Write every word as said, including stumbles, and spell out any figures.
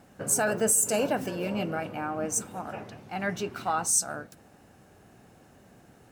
So the state of the union right now is hard. Energy costs are